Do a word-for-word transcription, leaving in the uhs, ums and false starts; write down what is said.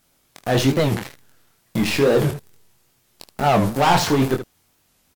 as you think you should. Um, last week, the